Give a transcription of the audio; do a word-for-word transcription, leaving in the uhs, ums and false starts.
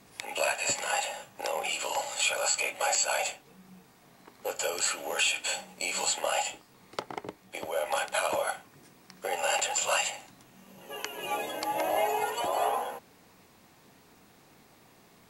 In blackest night, no evil shall escape my sight. Let those who worship evil's might beware my power, Green Lantern's light.